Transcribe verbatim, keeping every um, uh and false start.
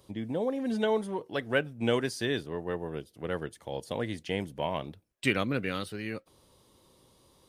Dude, no one even knows what like Red Notice is or whatever it's, whatever it's called. It's not like he's James Bond. Dude, I'm going to be honest with you.